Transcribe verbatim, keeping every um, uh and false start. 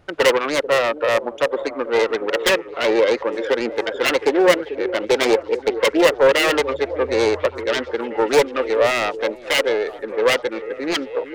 La economía está, está mostrando signos de recuperación, hay, hay condiciones internacionales que ayudan, eh, también hay expectativas favorables, ¿no es cierto?, que básicamente en un gobierno que va a pensar eh, el debate en el crecimiento.